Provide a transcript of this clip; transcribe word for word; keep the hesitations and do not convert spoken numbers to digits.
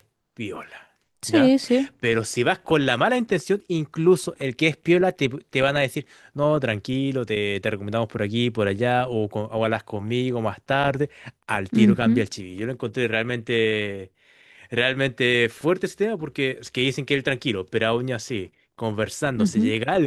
piola, ¿ya? Sí, sí. Pero si vas con la mala intención, incluso el que es piola te, te van a decir, no, tranquilo, te, te recomendamos por aquí, por allá, o, con, o hablas conmigo más tarde. Al tiro cambia Ujú. el chiví. Yo lo encontré realmente, realmente fuerte ese tema porque es que dicen que él tranquilo, pero aún así, conversando, se Ujú. llega a